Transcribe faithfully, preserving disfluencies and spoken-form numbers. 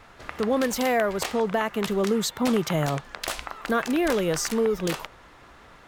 The woman's hair was pulled back into a loose ponytail, not nearly as smoothly